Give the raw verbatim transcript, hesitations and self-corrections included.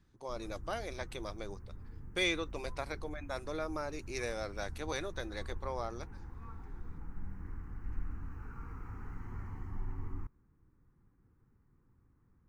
con harina pan es la que más me gusta. Pero tú me estás recomendando la Mari y de verdad que bueno, tendría que probarla.